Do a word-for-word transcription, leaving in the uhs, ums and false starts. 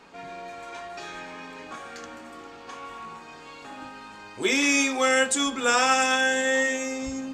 We were too blind